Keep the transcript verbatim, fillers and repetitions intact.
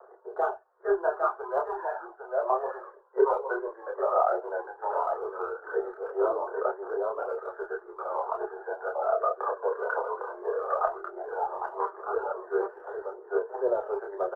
Egal, irgendein Gasse mehr, irgendein Gasse mehr, man muss immer irgendwie mit ihrer eigenen eigene registrieren und evaluieren, weil das findet eben auch alles im Center, aber Transport der Kategorie, Aktivierung, Aktivierung, diese, diese Niederlassungen, die man